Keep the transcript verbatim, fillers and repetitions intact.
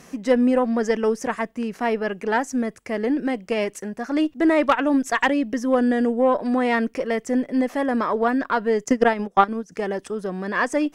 جميرهم مزلو سرحتي فايبر جلاس متكلن مجايت انتخلي بناي بعلوم صعري بزونن و مويان كلتن نفل مأوان أب تجراي مقانوز جالت أوزم من عسي